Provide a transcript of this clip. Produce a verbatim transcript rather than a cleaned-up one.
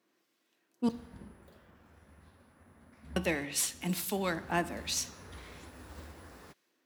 Others and for others.